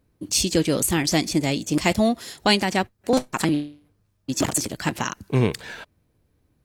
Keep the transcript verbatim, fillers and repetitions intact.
七九九三二三现在已经开通，欢迎大家拨打参与，以及自己的看法。嗯。